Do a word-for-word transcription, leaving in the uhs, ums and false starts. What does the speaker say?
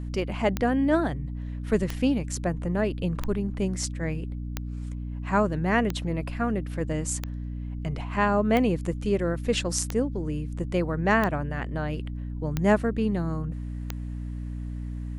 it had done none, for the Phoenix spent the night in putting things straight. How the management accounted for this, and how many of the theater officials still believed that they were mad on that night, will never be known.